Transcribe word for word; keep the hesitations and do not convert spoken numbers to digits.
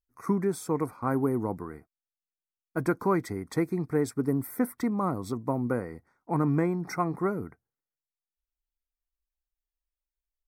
crudest sort of highway robbery. A dacoity taking place within fifty miles of Bombay on a main trunk road.